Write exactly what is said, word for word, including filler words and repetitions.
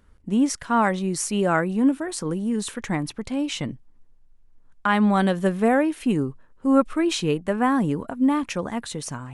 These cars you see are universally used for transportation. I'm one of the very few who appreciate the value of natural exercise.